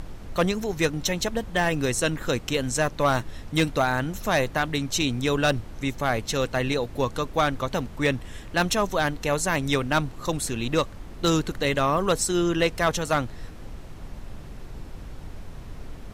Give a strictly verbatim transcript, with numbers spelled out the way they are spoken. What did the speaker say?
Có những vụ việc tranh chấp đất đai người dân khởi kiện ra tòa, nhưng tòa án phải tạm đình chỉ nhiều lần vì phải chờ tài liệu của cơ quan có thẩm quyền, làm cho vụ án kéo dài nhiều năm không xử lý được. Từ thực tế đó, luật sư Lê Cao cho rằng